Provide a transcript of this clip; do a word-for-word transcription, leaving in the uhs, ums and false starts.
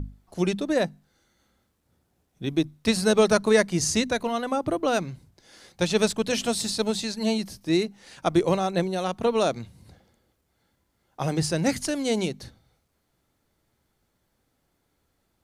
Kvůli tobě. Kdyby ty jsi nebyl takový, jaký jsi, tak ona nemá problém. Takže ve skutečnosti se musí změnit ty, aby ona neměla problém. Ale my se nechceme měnit.